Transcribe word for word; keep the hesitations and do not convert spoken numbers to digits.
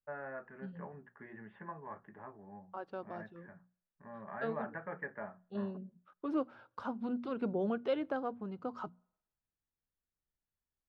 들은 음, 조금 그게 좀 심한 것 같기도 하고. 맞아, 아, 맞아. 참. 어, 아이고, 그리고, 안타깝겠다. 어, 음. 그래서 각 문 또 이렇게 멍을 때리다가 보니까